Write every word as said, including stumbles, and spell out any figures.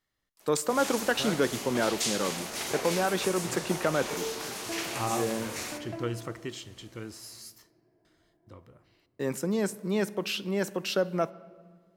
To sto metrów tak się nigdy takich pomiarów nie robi. Te pomiary się robi co kilka metrów. A, Więc... czyli to jest faktycznie, czy to jest... Dobra. Więc to nie jest, nie jest, potrze- nie jest potrzebna